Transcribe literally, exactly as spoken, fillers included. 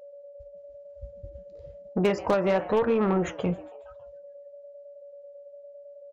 без клавиатуры и мышки